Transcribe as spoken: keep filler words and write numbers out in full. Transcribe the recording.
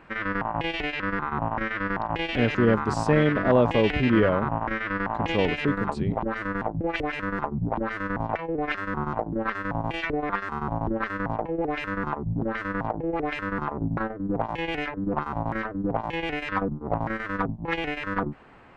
And if we have the same L F O P D O, control the frequency,